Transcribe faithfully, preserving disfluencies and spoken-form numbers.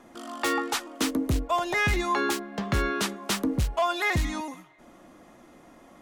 Only you, only you.